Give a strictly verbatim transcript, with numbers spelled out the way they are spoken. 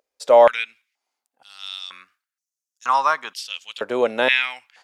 started, um, and all that good stuff. What they're doing now